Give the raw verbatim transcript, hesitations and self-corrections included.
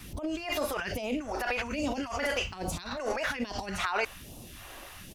ก็รีบสุดๆแล้วเจ๊หนูจะไปรู้ได้ไงว่ารถมันจะติดตอนเช้าหนูไม่เคยมาตอนเช้าเลย